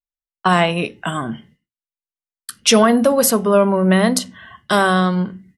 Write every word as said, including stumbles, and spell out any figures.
I um, joined the whistleblower movement. Um,